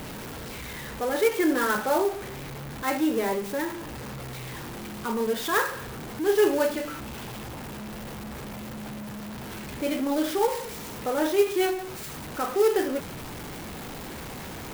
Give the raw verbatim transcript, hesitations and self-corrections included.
Положите на пол одеяльце, а малыша на животик. Перед малышом положите какую-то